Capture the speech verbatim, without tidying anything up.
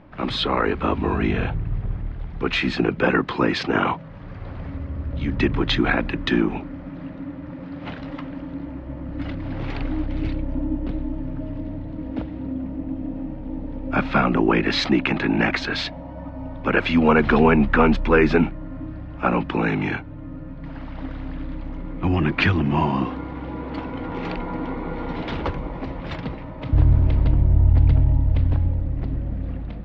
I'm sorry about Maria, but she's in a better place now. You did what you had to do. I found a way to sneak into Nexus. But if you want to go in guns blazing, I don't blame you. I want to kill them all.